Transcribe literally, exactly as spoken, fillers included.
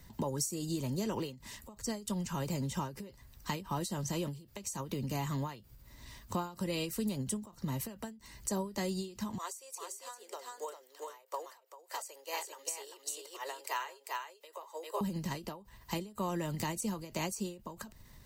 無視二零一六年國際仲裁庭裁決喺海上使用脅迫手段嘅行為。佢話佢哋歡迎中國同埋菲律賓就第二托馬斯淺灘輪換同埋補給達成嘅臨時協議同埋諒解。美國好高興睇到喺呢個諒解之後嘅第一次補給。